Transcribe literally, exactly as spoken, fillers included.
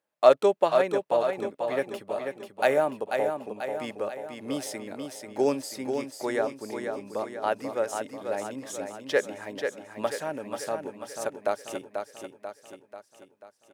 ꯑꯇꯣꯞꯄ ꯍꯥꯏꯅ ꯄꯥꯎꯈꯨꯝ ꯄꯤꯔꯛꯈꯤꯕ ꯑꯌꯥꯝꯕ ꯄꯥꯎꯈꯨꯝ ꯄꯤꯕ ꯃꯤꯁꯤꯡꯅ ꯒꯣꯟꯗꯁꯤꯡꯒꯤ ꯀꯣꯌꯥ ꯄꯨꯅꯦꯒꯨꯝꯕ ꯑꯥꯗꯤꯋꯥꯁꯤ ꯂꯥꯏꯅꯤꯡꯁꯤꯡ ꯆꯠꯂꯤ ꯍꯥꯏꯅ ꯃꯁꯥꯅ ꯃꯁꯥꯕꯨ ꯁꯛꯇꯥꯛꯈꯤ꯫